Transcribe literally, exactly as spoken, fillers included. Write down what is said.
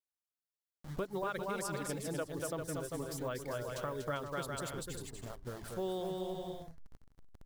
But in a lot of cases, you're going to end up with something that looks like uh, Charlie Brown Christmas Christmas, which is not very full.